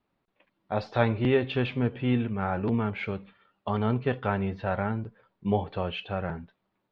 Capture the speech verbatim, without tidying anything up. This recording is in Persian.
از تنگی چشم پیل معلومم شد آنان که غنیترند محتاجترند.